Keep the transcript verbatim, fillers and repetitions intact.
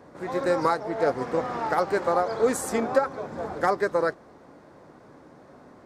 পিটিতে মারপিটা হইতো, কালকে তারা ওই সিনটা কালকে তারা